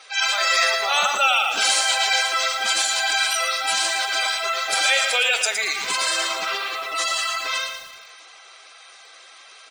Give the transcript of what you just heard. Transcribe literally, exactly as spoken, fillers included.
Esto ya está aquí.